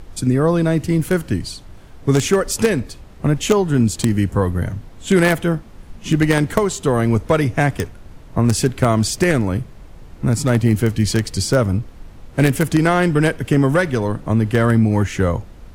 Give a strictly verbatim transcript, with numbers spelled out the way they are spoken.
in the early nineteen fifties with a short stint on a children's T V program. Soon after, she began co-starring with Buddy Hackett on the sitcom Stanley, and that's nineteen fifty-six to seven, and in fifty-nine, Burnett became a regular on The Gary Moore Show.